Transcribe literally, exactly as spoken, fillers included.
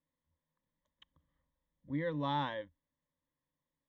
We are live.